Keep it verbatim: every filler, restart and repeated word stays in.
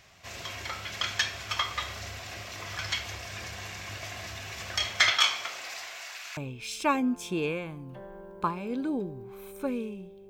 在山前白鹭飞。